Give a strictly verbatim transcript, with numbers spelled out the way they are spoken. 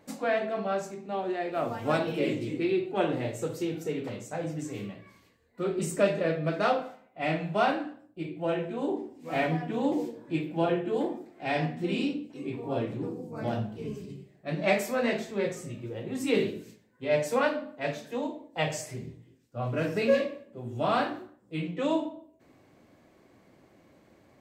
Square का मास कितना हो जाएगा वन केजी, इक्वल है, सब सेम सेम है, साइज भी सेम है। तो इसका मतलब M one equal to M two equal to M three equal to one KG and x one x to x three की वैल्यूज ये रही, ये x one x to x three. तो हम रख देंगे तो वन इंटू